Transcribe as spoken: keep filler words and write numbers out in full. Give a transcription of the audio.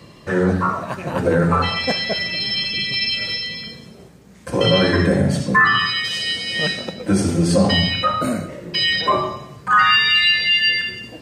There, there. Pull out all your dance, but this is the song.